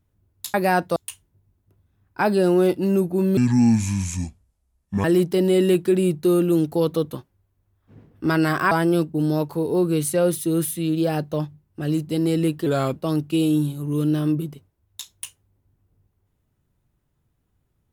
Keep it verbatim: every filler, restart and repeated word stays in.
A ga-enwe nnukwu mmiri ozuzo malite n'elekere itoolu nke ụtụtụ, mana a ga-atụ anya okpomọkụ ogo Celsius iri atọ malite n'elekere atọ nke ehihie ruo na mgbede.